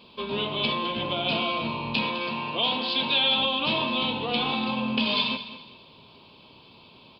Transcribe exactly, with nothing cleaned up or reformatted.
Don't sit down on the ground.